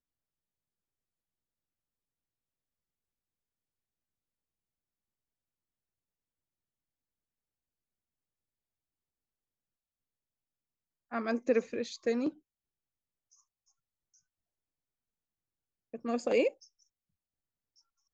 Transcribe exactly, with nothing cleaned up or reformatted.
عملت ريفرش تاني. كانت ناقصة ايه؟